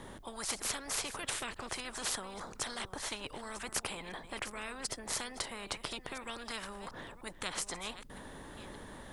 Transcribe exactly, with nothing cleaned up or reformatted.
Or was it some secret faculty of the soul, telepathy or of its kin, that roused and sent her to keep her rendezvous with destiny?